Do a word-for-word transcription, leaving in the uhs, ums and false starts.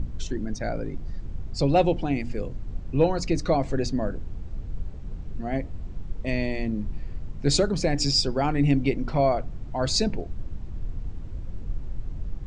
street mentality. So level playing field. Lawrence gets caught for this murder, right? And the circumstances surrounding him getting caught are simple.